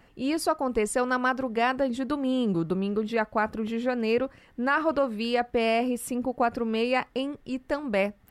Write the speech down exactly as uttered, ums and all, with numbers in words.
E isso aconteceu na madrugada de domingo, domingo dia quatro de janeiro, na rodovia P R quinhentos e quarenta e seis em Itambé.